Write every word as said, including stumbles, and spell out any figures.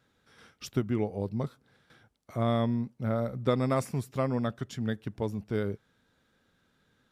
što je bilo odmah. Um, da na naslovnu stranu nakačim neke poznate